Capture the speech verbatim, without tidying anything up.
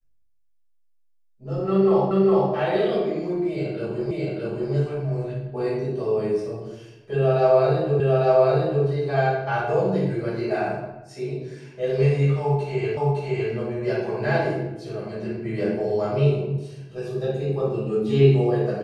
No, no, no, no, no. A él lo vi muy bien, lo vi muy bien, lo vi muy, re- muy respuesta y todo eso. Pero a la hora de yo, pero a la hora de yo llegar a donde yo iba a llegar, ¿sí? Él me dijo que él no vivía con nadie, solamente vivía con un amigo. Resulta que cuando yo llego, él también